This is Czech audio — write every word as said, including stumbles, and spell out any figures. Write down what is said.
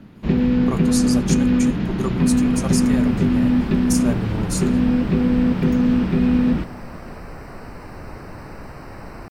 Proto se začne učit podrobnosti o carské rodině a své minulosti.